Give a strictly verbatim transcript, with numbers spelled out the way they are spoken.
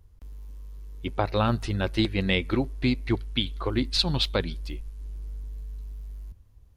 I parlanti nativi nei gruppi più piccoli sono spariti.